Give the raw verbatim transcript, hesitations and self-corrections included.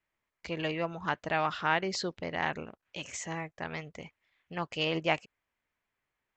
que lo íbamos a trabajar y superarlo. Exactamente. No que él ya